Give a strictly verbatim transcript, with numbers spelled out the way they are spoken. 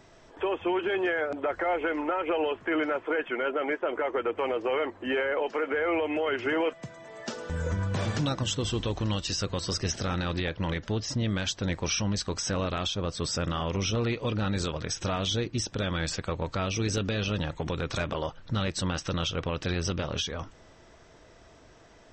To suđenje, da kažem, nažalost ili na sreću, ne znam, nisam kako je da to nazovem, je opredelilo moj život. Nakon što su u toku noći sa kosovske strane odjeknuli pucnji, meštani kuršumlijskog sela Raševac su se naoružali, organizovali straže i spremaju se, kako kažu, i za bežanje ako bude trebalo. Na licu mesta naš reporter je zabeležio.